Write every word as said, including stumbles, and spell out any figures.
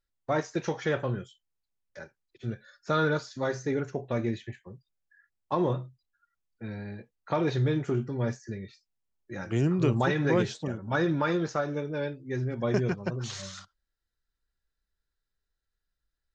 Vice'de çok şey yapamıyorsun. Yani şimdi San Andreas Vice'e göre çok daha gelişmiş bu. Ama e, kardeşim benim çocukluğum Vice City'ne geçti. Yani benim de Miami'de geçti yani. Miami, Miami sahillerinde ben gezmeye bayılıyorum anladın mı?